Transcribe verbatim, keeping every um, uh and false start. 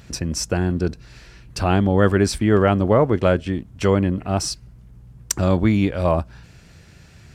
in Standard Time, or wherever it is for you around the world. We're glad you're joining us. Uh, we are